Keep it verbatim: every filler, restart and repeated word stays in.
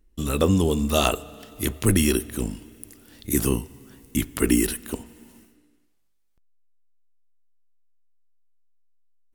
நடந்து வந்தால் எப்படி இருக்கும்? இதோ இப்படி இருக்கும்.